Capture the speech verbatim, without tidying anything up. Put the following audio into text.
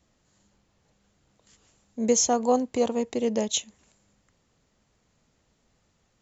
бесогон первая передача